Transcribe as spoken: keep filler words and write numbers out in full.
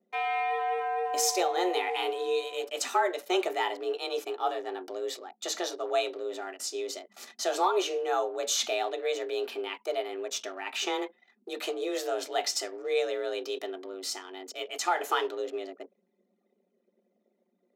is still in there, and you, it, it's hard to think of that as being anything other than a blues lick, just because of the way blues artists use it. So as long as you know which scale degrees are being connected and in which direction, you can use those licks to really, really deepen the blues sound. And it's, it, it's hard to find blues music that